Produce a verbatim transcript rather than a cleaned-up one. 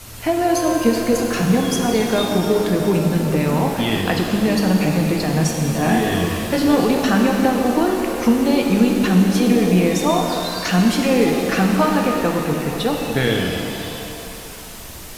해외에서는 계속해서 감염 사례가 보고되고 있는데요. 예. 아직 국내에서는 발견되지 않았습니다. 예. 하지만 우리 방역당국은 국내 유입 방지를 위해서 감시를 강화하겠다고 밝혔죠. 네.